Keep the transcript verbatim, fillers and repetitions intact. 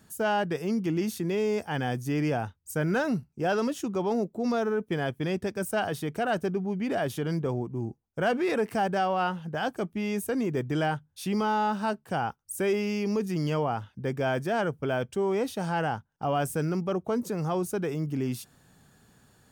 sa da Ingilishi ne a Najeriya. Sannan ya zama shugaban hukumar fina-finai ta ƙasa a shekara ta dubu biyu da ashirin da hudu. Rabi'u Rikadawa da aka fi sani da Dila shi ma haka, sai Mijin Yawa daga jihar Filato ya shahara a wasannin barkwancin Hausa da Ingilishi.